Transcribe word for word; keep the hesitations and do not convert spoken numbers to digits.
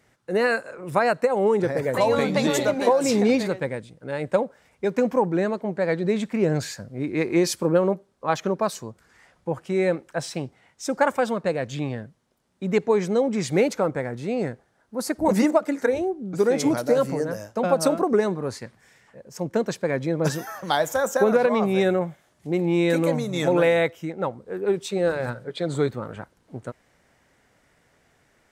Né? Vai até onde a pegadinha? Qual o limite da pegadinha? Qual o limite da pegadinha? Né? Então, eu tenho um problema com pegadinha desde criança. E, e, esse problema não, acho que não passou. Porque, assim, se o cara faz uma pegadinha e depois não desmente que é uma pegadinha, você convive com aquele trem durante Sim, muito tempo, vida, né? Então uhum. pode ser um problema para você. São tantas pegadinhas, mas, mas essa quando eu era jovem. menino, menino, que que é menino, moleque... Não, eu, eu, tinha, eu tinha dezoito anos já, então...